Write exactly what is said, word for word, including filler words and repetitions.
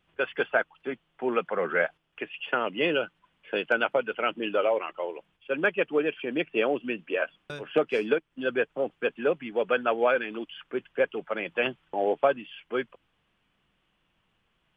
qu'est-ce que ça a coûté pour le projet. Qu'est-ce qui s'en vient, là? C'est une affaire de trente mille dollars encore, là. Seulement que la toilette chimique, c'est onze mille dollars. C'est pour ça que là, il y a le béton fait là, puis il va bien avoir un autre souper de fête au printemps. On va faire des soupers.